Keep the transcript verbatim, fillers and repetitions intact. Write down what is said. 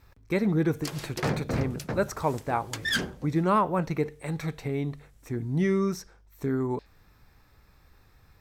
Getting rid of the enter- entertainment, let's call it that way. We do not want to get entertained through news, through